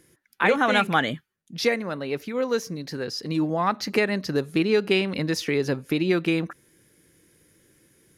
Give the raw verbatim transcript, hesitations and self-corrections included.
I don't have enough money. Genuinely, if you are listening to this and you want to get into the video game industry as a video game